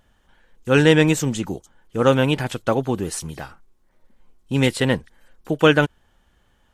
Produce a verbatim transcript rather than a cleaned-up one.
열네 명이 숨지고 여러 명이 다쳤다고 보도했습니다. 이 매체는 폭발 당